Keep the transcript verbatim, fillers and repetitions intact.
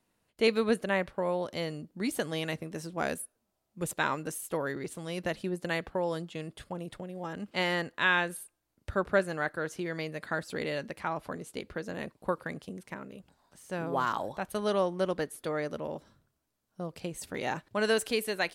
David was denied parole in recently, and I think this is why it was, was found, this story recently, that he was denied parole in June twenty twenty-one. And as per prison records, he remains incarcerated at the California State Prison in Corcoran, Kings County. So wow, that's a little little bit story, a little little case for you. One of those cases I